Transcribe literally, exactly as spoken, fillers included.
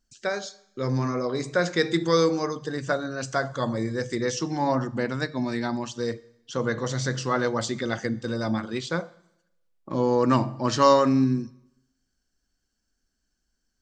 Los monologuistas, ¿qué tipo de humor utilizan en la stand comedy? Es decir, ¿es humor verde, como digamos, de sobre cosas sexuales o así que la gente le da más risa? ¿O no? ¿O son